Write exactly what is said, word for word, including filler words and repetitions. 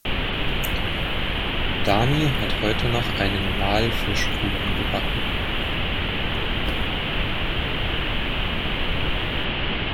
Dani hat heute noch einen Walfischkuchen gebacken.